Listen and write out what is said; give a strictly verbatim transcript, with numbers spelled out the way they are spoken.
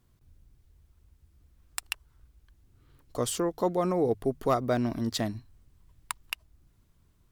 Kɔ soro kɔbɔ no wɔ Popo Aba no nkyɛn.